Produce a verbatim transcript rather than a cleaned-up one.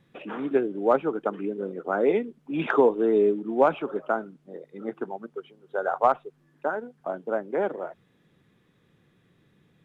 civiles de uruguayos que están viviendo en Israel, hijos de uruguayos que están eh, en este momento yéndose a las bases militares para entrar en guerra.